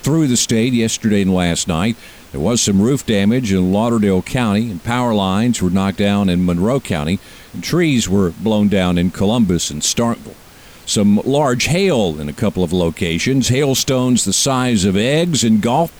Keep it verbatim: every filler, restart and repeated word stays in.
through the state yesterday and last night. There was some roof damage in Lauderdale County, and power lines were knocked down in Monroe County, and trees were blown down in Columbus and Starkville. Some large hail in a couple of locations, hailstones the size of eggs, engulfed